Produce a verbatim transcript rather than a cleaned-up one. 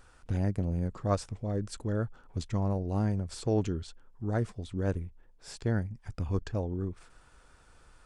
Diagonally across the wide square was drawn a line of soldiers, rifles ready, staring at the hotel roof.